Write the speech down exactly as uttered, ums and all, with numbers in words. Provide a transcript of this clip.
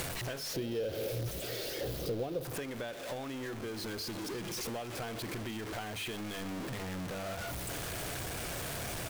That's the uh, the wonderful thing about owning your business. It's, it's a lot of times it can be your passion, and and uh,